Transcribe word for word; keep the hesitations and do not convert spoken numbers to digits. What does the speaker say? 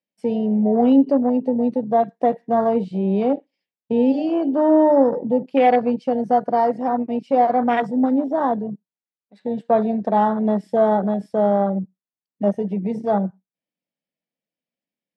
Sim, muito, muito, muito da tecnologia e do do que era vinte anos atrás, realmente era mais humanizado. Acho que a gente pode entrar nessa nessa nessa divisão.